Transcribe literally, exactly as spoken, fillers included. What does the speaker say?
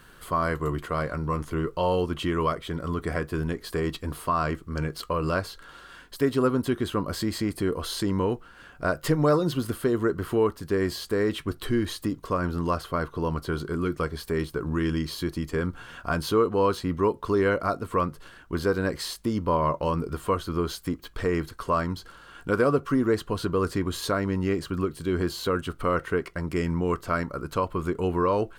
five, where we try and run through all the Giro action and look ahead to the next stage in five minutes or less. Stage eleven took us from Assisi to Osimo. Uh, Tim Wellens was the favourite before today's stage. With two steep climbs in the last five kilometres, it looked like a stage that really suited him, and so it was. He broke clear at the front with Z N X Stibar on the first of those steep paved climbs. Now, the other pre-race possibility was Simon Yates would look to do his Surge of Power trick and gain more time at the top of the overall.